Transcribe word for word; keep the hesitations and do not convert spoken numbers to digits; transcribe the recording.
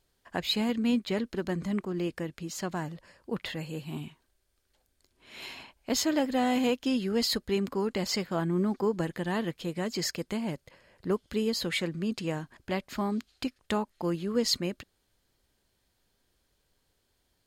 अब शहर में जल प्रबंधन को लेकर भी सवाल उठ रहे हैं। ऐसा लग रहा है कि यूएस सुप्रीम कोर्ट ऐसे कानूनों को बरकरार रखेगा जिसके तहत लोकप्रिय सोशल मीडिया प्लेटफॉर्म टिकटॉक को यूएस में